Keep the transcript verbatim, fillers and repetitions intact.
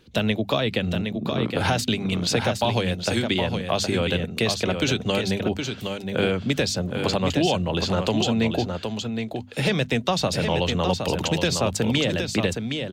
tämän niin kuin kaiken, tämän niin kuin kaiken häslingin sekä pahojen että hyvien pahojen asioiden hyvien keskellä pysyt noin niin kuin, pysyt noin niin kuin ö, miten sen ö, sanoisi luonnollisena, tuommoisen niin kuin hemmetin tasaisen olosena loppujen lopuksi. Miten saat sen mielen pidettyä?